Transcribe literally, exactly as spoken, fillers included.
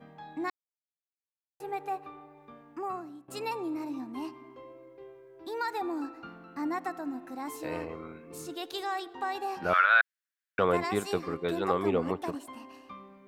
な始めてもういちねんになるよね。今でもあなたとの暮らしは刺激がいっぱいで。La verdad, no mentirte porque yo no miro mucho